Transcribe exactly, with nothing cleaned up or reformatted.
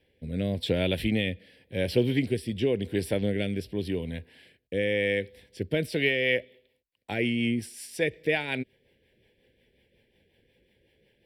Come no? Cioè alla fine, eh, soprattutto in questi giorni in cui è stata una grande esplosione, eh, se penso che ai sette anni